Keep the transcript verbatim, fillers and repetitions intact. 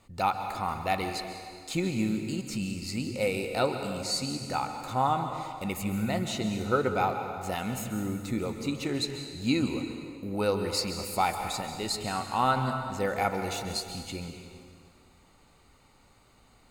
dot com. That is Q U E T Z A L E C dot com. And if you mention you heard about them through Two Dope Teachers, you will receive a five percent discount on their abolitionist teaching